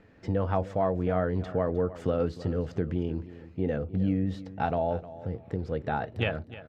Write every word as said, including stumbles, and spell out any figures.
to know how far we are into our workflows, to know if they're being, you know, used at all, things like that. Yeah. Uh, yeah.